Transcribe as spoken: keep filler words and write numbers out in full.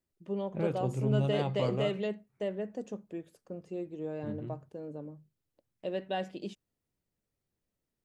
Bu Evet, noktada o aslında durumda ne de, de- yaparlar? devlet devlet de çok büyük sıkıntıya giriyor Hı yani hı. baktığın zaman. Evet belki iş